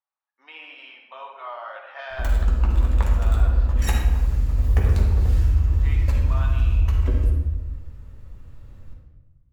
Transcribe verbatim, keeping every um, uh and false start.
me, Bogart, Hef, uh, J C Money.